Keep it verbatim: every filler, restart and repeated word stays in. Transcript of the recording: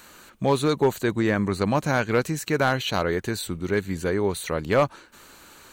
موضوع گفتگوی امروز ما تغییراتی است که در شرایط صدور ویزای استرالیا